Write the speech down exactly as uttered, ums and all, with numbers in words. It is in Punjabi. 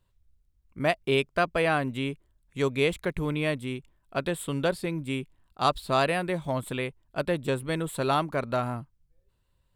ਮੈਂ ਏਕਤਾ ਭਯਾਨ ਜੀ, ਯੋਗੇਸ਼ ਕਠੁਨਿਆ ਜੀ ਅਤੇ ਸੁੰਦਰ ਸਿੰਘ ਜੀ, ਆਪ ਸਾਰਿਆਂ ਦੇ ਹੌਸਲੇ ਅਤੇ ਜਜ਼ਬੇ ਨੂੰ ਸਲਾਮ ਕਰਦਾ ਹਾਂ।